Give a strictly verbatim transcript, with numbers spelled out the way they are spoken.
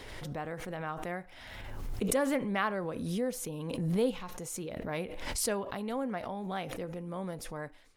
better for them out there. It doesn't matter what you're seeing. They have to see it, right? So I know in my own life, there have been moments where